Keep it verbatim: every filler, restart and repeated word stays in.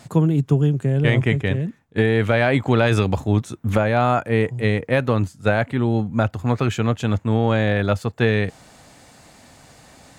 כל מיני איתורים כאלה. כן, כן, כן. והיה איקולייזר בחוץ, והיה אדונס, זה היה כאילו מהתוכנות הראשונות שנתנו לעשות